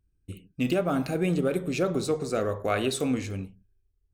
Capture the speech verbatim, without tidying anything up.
niryo abantu abaingi barikujaguza okuzarwa kwa Yesu omujuni.